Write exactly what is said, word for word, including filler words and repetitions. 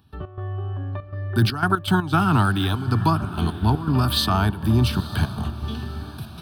The driver turns on R D M with a button on the lower left side of the instrument panel.